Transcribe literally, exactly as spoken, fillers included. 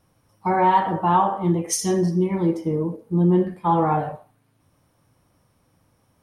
are at about and extend nearly to Limon, Colorado.